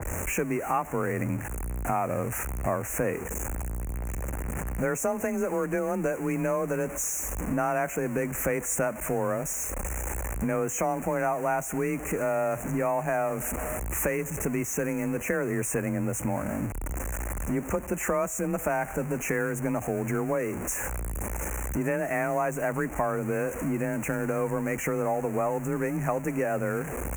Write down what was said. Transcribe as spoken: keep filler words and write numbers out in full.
should be operating out of our faith. There are some things that we're doing that we know that it's not actually a big faith step for us. You know, as Sean pointed out last week, uh, y'all have faith to be sitting in the chair that you're sitting in this morning. You put the trust in the fact that the chair is going to hold your weight. You didn't analyze every part of it. You didn't turn it over and make sure that all the welds are being held together.